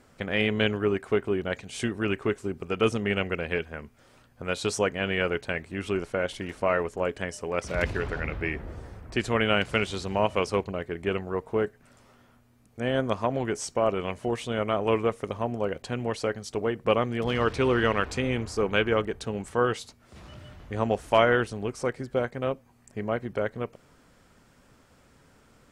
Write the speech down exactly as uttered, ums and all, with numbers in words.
I can aim in really quickly and I can shoot really quickly, but that doesn't mean I'm going to hit him. And that's just like any other tank. Usually the faster you fire with light tanks, the less accurate they're going to be. T twenty-nine finishes him off. I was hoping I could get him real quick. And the Hummel gets spotted. Unfortunately, I'm not loaded up for the Hummel. I got ten more seconds to wait, but I'm the only artillery on our team, so maybe I'll get to him first. The Hummel fires and looks like he's backing up. He might be backing up.